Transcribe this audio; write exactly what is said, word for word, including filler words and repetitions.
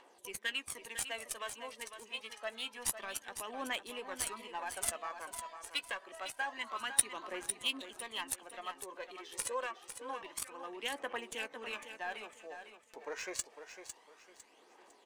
В столице представится возможность увидеть комедию «Страсть Аполлона» или «Во всем виновата собака». Спектакль поставлен по мотивам произведений итальянского драматурга и режиссера, Нобелевского лауреата по литературе Дарио Фо.